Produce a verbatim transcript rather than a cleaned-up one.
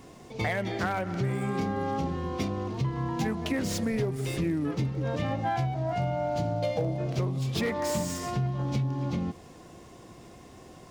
and I mean to kiss me a few. Oh, those chicks